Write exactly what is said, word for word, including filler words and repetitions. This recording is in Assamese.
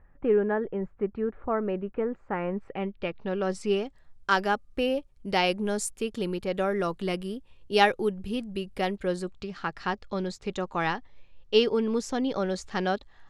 টিৰুনাল institute for medical science and টেকন'লজিয়ে Agappe diagnostic লিমিটেডৰ লগলাগি ইয়াৰ উদ্ভিদ বিজ্ঞান প্ৰযুক্তি শাখাত অনুষ্ঠিত কৰা এই উন্মোচনী অনুষ্ঠানত